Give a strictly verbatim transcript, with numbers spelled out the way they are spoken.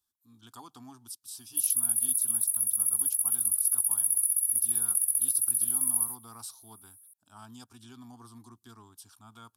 Для кого-то может быть специфичная деятельность, там, не знаю, добыча полезных ископаемых, где есть определенного рода расходы, они определенным образом группируются, их надо